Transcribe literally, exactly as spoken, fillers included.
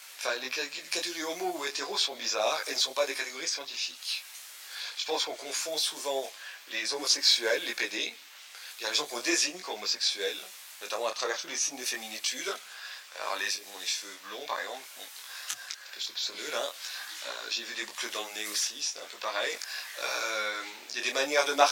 Enfin, les catégories homo ou hétéro sont bizarres et ne sont pas des catégories scientifiques. Je pense qu'on confond souvent les homosexuels, les P D, les gens qu'on désigne comme homosexuels, notamment à travers tous les signes de féminitude. Alors les, bon, les cheveux blonds par exemple, bon, un peu soupçonneux là. Euh, j'ai vu des boucles dans le nez aussi, c'est un peu pareil. Euh, il y a des manières de marquer